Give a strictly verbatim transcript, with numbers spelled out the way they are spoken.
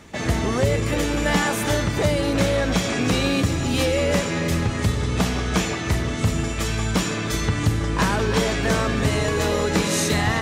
Recognize the pain in me, yeah. I let the melody shine.